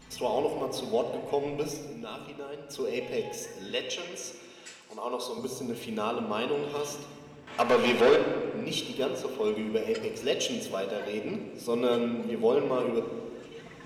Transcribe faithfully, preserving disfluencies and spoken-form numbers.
Dass du auch noch mal zu Wort gekommen bist im Nachhinein zu Apex Legends und auch noch so ein bisschen eine finale Meinung hast. Aber wir wollen nicht die ganze Folge über Apex Legends weiterreden, sondern wir wollen mal über